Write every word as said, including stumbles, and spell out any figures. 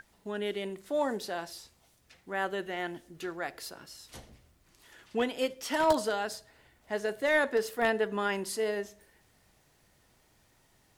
when it informs us rather than directs us. When it tells us, as a therapist friend of mine says,